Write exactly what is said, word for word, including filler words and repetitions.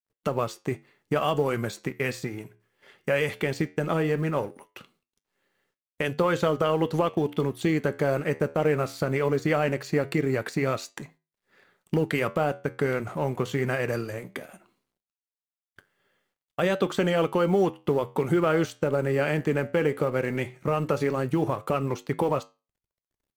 luotettavasti ja avoimesti esiin, ja ehkä en sitten aiemmin ollut. En toisaalta ollut vakuuttunut siitäkään, että tarinassani olisi aineksia kirjaksi asti. Lukija päättäköön, onko siinä edelleenkään. Ajatukseni alkoi muuttua, kun hyvä ystäväni ja entinen pelikaverini Rantasilan Juha kannusti kovasti